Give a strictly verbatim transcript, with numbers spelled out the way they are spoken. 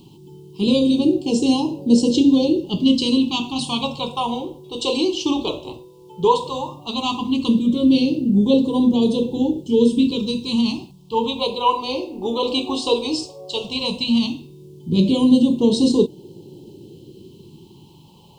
Hello everyone, कैसे हैं आप? मैं सचिन गोयल अपने चैनल पे आपका स्वागत करता हूं। तो चलिए शुरू करते हैं। दोस्तों, अगर आप अपने कंप्यूटर में गूगल क्रोम ब्राउजर को क्लोज भी कर देते हैं तो भी बैकग्राउंड में गूगल की कुछ सर्विस चलती रहती हैं। बैकग्राउंड में जो प्रोसेस होती